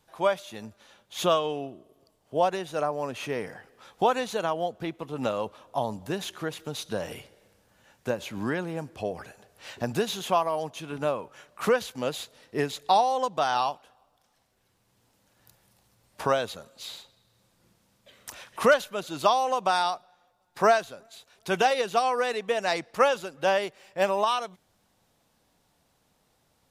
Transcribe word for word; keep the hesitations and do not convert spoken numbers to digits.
question. So what is it I want to share? What is it I want people to know on this Christmas day that's really important? And this is what I want you to know. Christmas is all about presents. Christmas is all about presents. Today has already been a present day in a lot of